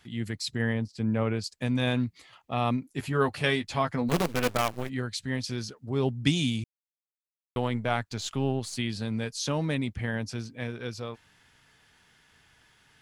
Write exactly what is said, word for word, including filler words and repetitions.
you've experienced and noticed. And then um, if you're okay talking a little bit about what your experiences will be going back to school season, that so many parents as, as a